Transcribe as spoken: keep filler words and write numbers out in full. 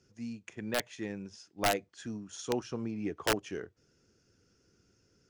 the connections like to social media culture.